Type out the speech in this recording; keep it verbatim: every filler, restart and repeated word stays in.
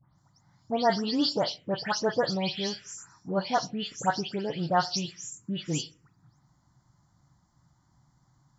And I believe that the targeted measures will help these particular industries be free.